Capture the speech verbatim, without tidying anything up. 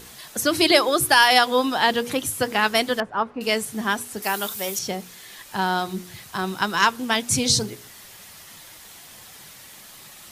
So viele Ostereier rum, äh, du kriegst sogar, wenn du das aufgegessen hast, sogar noch welche ähm, ähm, am Abendmahltisch. Und